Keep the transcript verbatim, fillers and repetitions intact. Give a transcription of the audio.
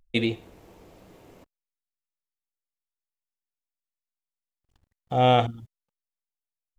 maybe. हाँ